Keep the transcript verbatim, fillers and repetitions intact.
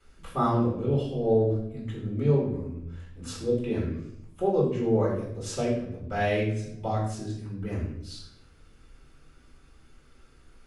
found a little hole into the mailroom and slipped in, full of joy at the sight of the bags, boxes, and bins.